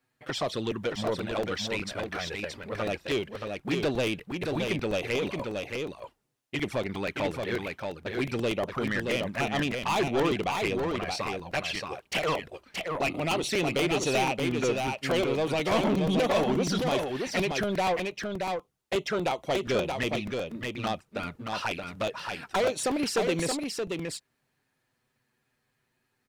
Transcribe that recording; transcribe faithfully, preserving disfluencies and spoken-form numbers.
Microsoft's a little bit more of an elder statesman kind of thing, where they're like, dude, we delayed, we can delay Halo. We can delay Halo. You can fucking delay Call of Duty. Like, we delayed our like premier game. I mean, game. I worried about I Halo worried when I saw it. That shit was terrible. terrible. Like, when I was seeing like, the betas of that, betas the, of that the trailers, I was like, oh, no, this is my... And it turned out, and it turned out, It turned out quite good. Out maybe quite good. Maybe not not, not height, but height. I, somebody said I, they missed. Somebody said they missed.